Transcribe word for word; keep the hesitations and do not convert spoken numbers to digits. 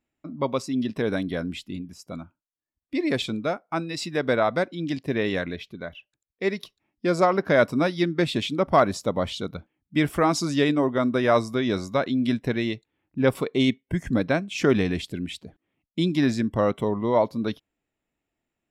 Babası İngiltere'den gelmişti Hindistan'a. Bir yaşında annesiyle beraber İngiltere'ye yerleştiler. Eric, yazarlık hayatına yirmi beş yaşında Paris'te başladı. Bir Fransız yayın organında yazdığı yazıda İngiltere'yi lafı eğip bükmeden şöyle eleştirmişti. İngiliz İmparatorluğu altındaki